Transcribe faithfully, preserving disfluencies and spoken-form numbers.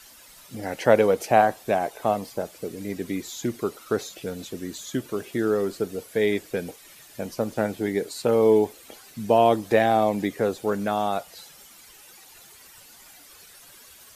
you know, try to attack that concept that we need to be super Christians or these superheroes of the faith, and and sometimes we get so bogged down because we're not